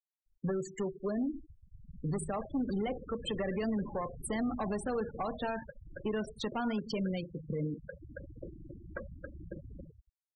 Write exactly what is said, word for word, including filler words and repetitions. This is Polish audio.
Był szczupłym, wysokim i lekko przygarbionym chłopcem o wesołych oczach i roztrzepanej ciemnej cytrynie.